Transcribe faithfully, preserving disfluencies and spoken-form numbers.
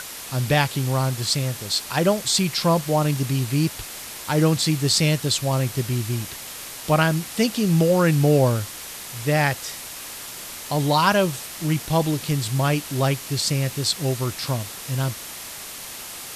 on backing Ron DeSantis. I don't see Trump wanting to be Veep. I don't see DeSantis wanting to be Veep. But I'm thinking more and more that a lot of Republicans might like DeSantis over Trump. And I'm